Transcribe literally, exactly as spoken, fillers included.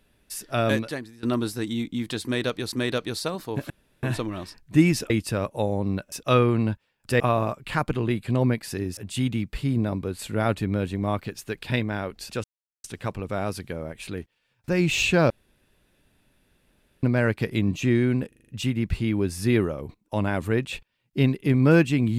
Um, uh, James, these are numbers that you, you've just made up, just made up yourself or from somewhere else? These data on its own data are Capital Economics' G D P numbers throughout emerging markets that came out just a couple of hours ago, actually. They show in America in June, G D P was zero on average. In emerging